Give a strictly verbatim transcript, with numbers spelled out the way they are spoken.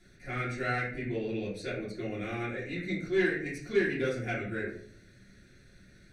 contract, people a little upset what's going on. You can clear, it's clear he doesn't have a great